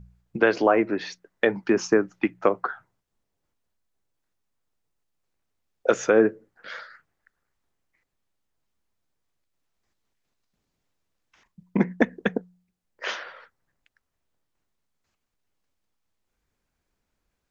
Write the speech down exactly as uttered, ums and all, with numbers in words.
das lives N P C do TikTok. A sério.